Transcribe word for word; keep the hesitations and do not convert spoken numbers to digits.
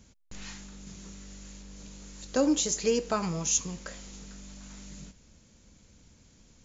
в том числе и помощник